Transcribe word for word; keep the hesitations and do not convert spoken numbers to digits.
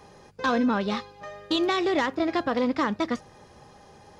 అవును మావయ్య, ఇన్నాళ్ళు రాత్రనక పగలనక అంతా కష్టం.